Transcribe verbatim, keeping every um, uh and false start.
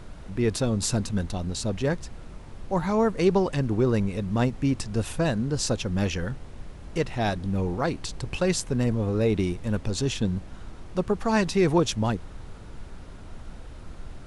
be its own sentiment on the subject, or however able and willing it might be to defend such a measure, it had no right to place the name of a lady in a position the propriety of which might